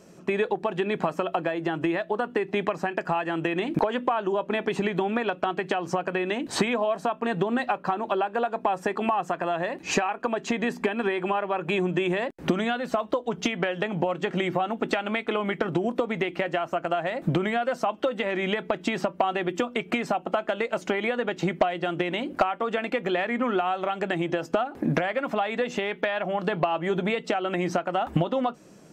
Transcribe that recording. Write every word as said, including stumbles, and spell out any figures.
ਦੇ ਉੱਪਰ ਜਿੰਨੀ ਫਸਲ ਉਗਾਈ ਜਾਂਦੀ ਹੈ ਉਹਦਾ ਤੇਤੀ ਪਰਸੈਂਟ ਖਾ ਜਾਂਦੇ ਨੇ। ਕੁਝ ਭਾਲੂ ਆਪਣੀਆਂ ਪਿਛਲੀ ਦੋਵੇਂ ਲੱਤਾਂ ਤੇ ਚੱਲ ਸਕਦੇ ਨੇ। ਸੀ ਹਾਰਸ ਆਪਣੀਆਂ ਦੋਨੇ ਅੱਖਾਂ ਨੂੰ ਅਲੱਗ-ਅਲੱਗ ਪਾਸੇ ਘੁਮਾ ਸਕਦਾ ਹੈ। ਸ਼ਾਰਕ ਮੱਛੀ ਦੀ ਸਕਿਨ ਰੇਗਮਾਰ ਵਰਗੀ ਹੁੰਦੀ ਹੈ। ਦੁਨੀਆ ਦੀ ਸਭ ਤੋਂ ਉੱਚੀ ਬਿਲਡਿੰਗ ਬੁਰਜ ਖਲੀਫਾ ਨੂੰ ਪਚਾਨਵੇਂ ਕਿਲੋਮੀਟਰ ਦੂਰ ਤੋਂ ਵੀ ਦੇਖਿਆ ਜਾ ਸਕਦਾ ਹੈ। ਦੁਨੀਆ ਦੇ ਸਭ ਤੋਂ ਜ਼ਹਿਰੀਲੇ ਪੱਚੀ ਸੱਪਾਂ ਦੇ ਵਿੱਚੋਂ ਇੱਕੀ ਸੱਪ ਤਾਂ ਇਕੱਲੇ ਆਸਟ੍ਰੇਲੀਆ ਦੇ ਵਿੱਚ ਹੀ ਪਾਏ ਜਾਂਦੇ ਨੇ। ਕਾਟੋ ਜਾਨੀ ਕਿ ਗਲੈਰੀ ਨੂੰ ਲਾਲ ਰੰਗ ਨਹੀਂ ਦਿਸਦਾ। ਡਰੈਗਨ ਫਲਾਈ ਦੇ ਛੇ ਪੈਰ ਹੋਣ ਦੇ ਬਾਵਜੂਦ ਵੀ ਇਹ ਚੱਲ ਨਹੀਂ ਸਕਦਾ। ਮਧੂਮੱਖੀ